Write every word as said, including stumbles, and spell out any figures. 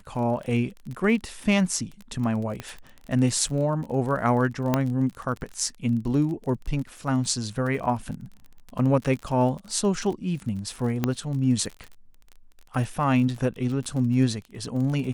call a great fancy to my wife, and they swarm over our drawing-room carpets in blue or pink flounces very often, on what they call social evenings for a little music. I find that a little music is only a